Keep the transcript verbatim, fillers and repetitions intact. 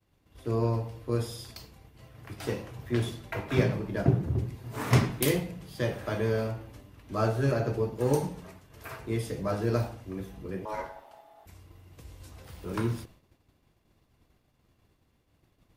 So first we check fuse okey atau tidak. Okey, set pada buzzer ataupun ohm. Okey, set buzzer lah. Boleh. Sorry.